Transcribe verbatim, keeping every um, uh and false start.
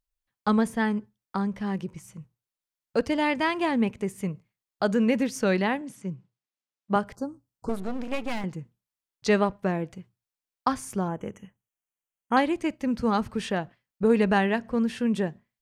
Ama sen anka gibisin. Ötelerden gelmektesin. Adın nedir söyler misin? Baktım, kuzgun dile geldi. Cevap verdi. Asla dedi. Hayret ettim tuhaf kuşa, böyle berrak konuşunca.